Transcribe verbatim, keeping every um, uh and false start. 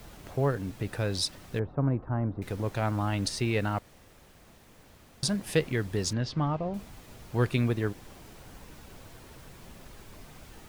important because there's so many times you could look online, see an opportunity that doesn't fit your business model, working with your